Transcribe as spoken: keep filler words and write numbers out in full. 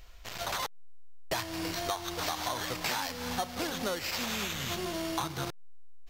That's not the ultimate time. A prisoner she on the